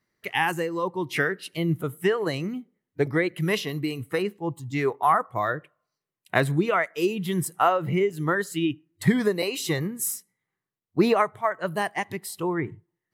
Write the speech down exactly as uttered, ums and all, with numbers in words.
as a local church in fulfilling the Great Commission, being faithful to do our part, as we are agents of his mercy to the nations, we are part of that epic story.